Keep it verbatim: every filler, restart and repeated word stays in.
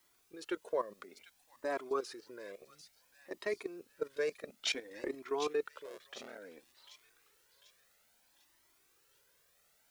Mister Quarmby, that was his name, had taken a vacant chair and drawn it close to Marian's.